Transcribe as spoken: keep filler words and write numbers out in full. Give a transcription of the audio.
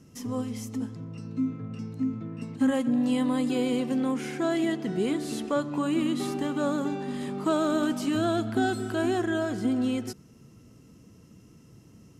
Свойства родне моей внушает беспокойство, хотя какая разница.